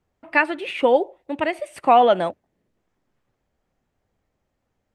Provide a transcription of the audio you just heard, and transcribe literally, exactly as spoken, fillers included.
Casa de show, não parece escola, não.